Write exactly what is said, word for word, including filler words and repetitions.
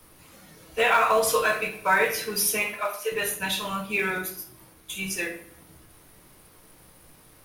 There are also epic bards who sang of Tibet's national hero, Gesar.